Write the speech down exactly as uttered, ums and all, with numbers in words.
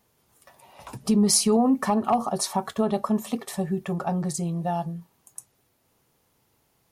Die Mission kann auch als Faktor der Konfliktverhütung angesehen werden.